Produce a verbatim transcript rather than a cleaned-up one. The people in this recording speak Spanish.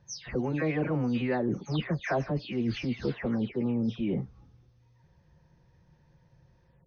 Segunda Guerra Mundial, muchas casas y edificios se mantienen en pie.